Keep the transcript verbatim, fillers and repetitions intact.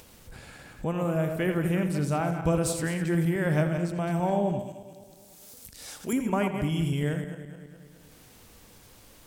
One of my favorite hymns is, I'm but a stranger here, heaven is my home. We might be here